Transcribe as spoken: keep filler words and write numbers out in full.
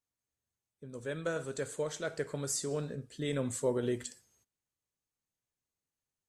Im November wird der Vorschlag der Kommission im Plenum vorgelegt.